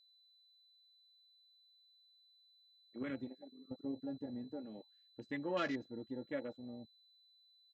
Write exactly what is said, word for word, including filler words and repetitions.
Y bueno, ¿tienes algún otro planteamiento? No, pues tengo varios, pero quiero que hagas uno.